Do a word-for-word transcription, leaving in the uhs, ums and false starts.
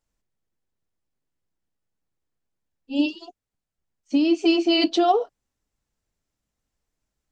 Y sí, sí, sí he hecho.